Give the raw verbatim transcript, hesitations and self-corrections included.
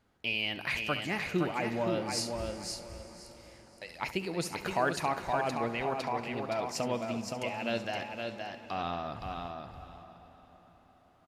and I forget who I was. I think it was the Card Talk pod where they were talking about some of the data that uh, uh,